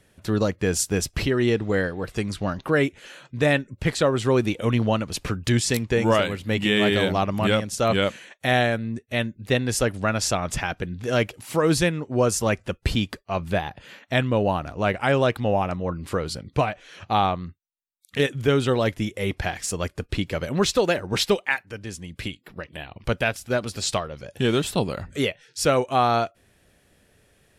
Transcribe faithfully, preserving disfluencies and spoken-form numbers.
through like this this period where where things weren't great. Then Pixar was really the only one that was producing things right. that was making yeah, like yeah. a lot of money yep, and stuff. Yep. And and then this like renaissance happened. Like Frozen was like the peak of that, and Moana. Like I like Moana more than Frozen, but um It, those are like the apex, so like the peak of it, and we're still there. We're still at the Disney peak right now, but that's that was the start of it. Yeah, they're still there. Yeah. So, uh,